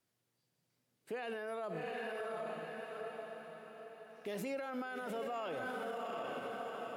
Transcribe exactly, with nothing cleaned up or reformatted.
فعلا يا رب كثيرا ما نتضايق